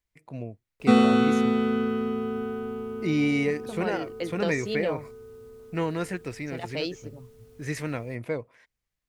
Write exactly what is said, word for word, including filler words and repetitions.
como quebradizo. Y eh, Como suena, el, el suena medio feo. tocino. No, no es el tocino, el Suena tocino tiene- feísimo. sí suena bien feo.